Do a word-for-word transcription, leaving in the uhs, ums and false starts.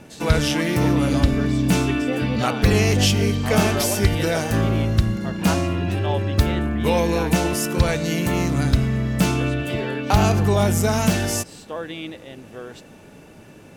Ложила на плечи, как всегда, голову склонила, а в глазах